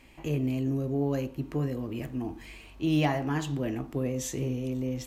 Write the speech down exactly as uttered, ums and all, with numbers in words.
en el nuevo equipo de gobierno. Y además, bueno, pues eh, les